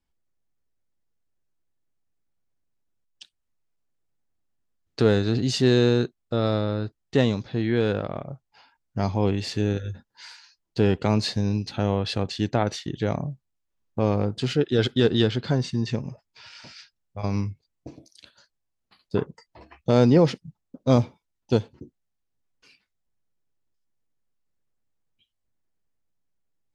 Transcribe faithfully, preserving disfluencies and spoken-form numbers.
对，就是一些呃电影配乐啊，然后一些对钢琴还有小提、大提这样，呃，就是也是也也是看心情的。嗯，对，呃，你有什嗯，对，